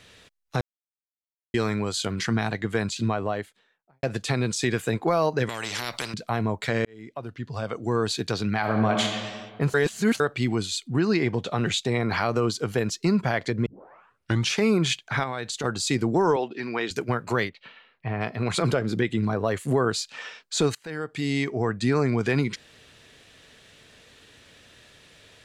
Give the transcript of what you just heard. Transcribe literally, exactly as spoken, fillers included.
I'm dealing with some traumatic events in my life. I had the tendency to think, well, they've already happened. I'm okay. Other people have it worse. It doesn't matter much. And through therapy was really able to understand how those events impacted me and changed how I'd started to see the world in ways that weren't great and were sometimes making my life worse. So therapy or dealing with any